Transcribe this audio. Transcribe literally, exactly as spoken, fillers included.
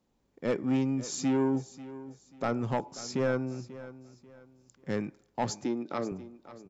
Edwin Siew, Tan Hock San, and Austen Ong.